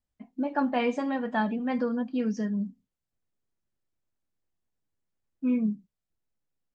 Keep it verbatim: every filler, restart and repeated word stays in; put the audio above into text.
मैं कंपैरिजन में बता रही हूँ, मैं दोनों की यूजर हूँ। हम्म।